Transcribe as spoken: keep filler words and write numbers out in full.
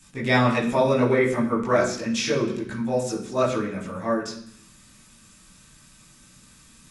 The gown had fallen away from her breast and showed the convulsive fluttering of her heart.